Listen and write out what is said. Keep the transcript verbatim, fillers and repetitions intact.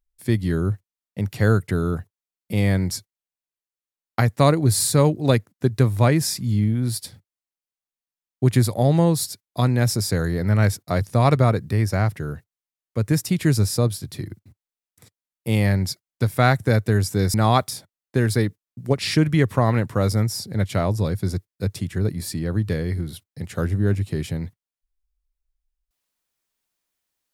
figure and character. And I thought it was so, like, the device used, which is almost unnecessary. And then I, I thought about it days after, but this teacher's a substitute. And the fact that there's this not, there's a, what should be a prominent presence in a child's life is a, a teacher that you see every day who's in charge of your education.